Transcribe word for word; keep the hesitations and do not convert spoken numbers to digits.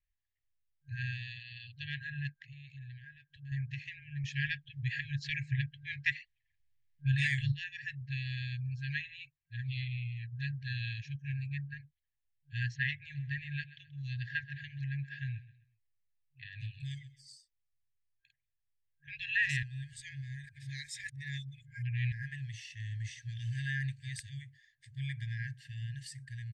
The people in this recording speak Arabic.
آه طبعا قال لك ايه، اللي معاه لابتوب هيمتحن واللي مش معاه لابتوب بيحاول يتصرف في اللابتوب ويمتحن. بلاقي والله واحد آه من زمايلي يعني بجد آه شكرا ليه جدا، آه ساعدني واداني اللابتوب ودخلت الحمد لله امتحان يعني. كويس. الحمد لله بس يعني. بص انا انا فعلا ساعات كده ببقى عامل مش مش مؤهله يعني كويس قوي في كل الجامعات، فنفس الكلام